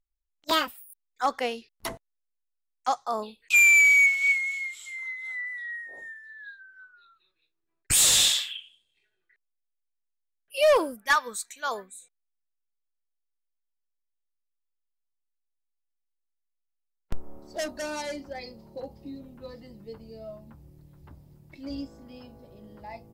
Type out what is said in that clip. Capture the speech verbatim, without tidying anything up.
Yes. Okay. Uh-oh. Phew, that was close. So guys, I hope you enjoyed this video. Please leave a like